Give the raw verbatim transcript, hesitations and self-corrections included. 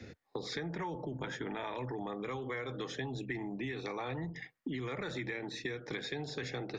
El centre ocupacional romandrà obert dos-cents vint dies a l'any i la residència tres-cents seixanta-cinc.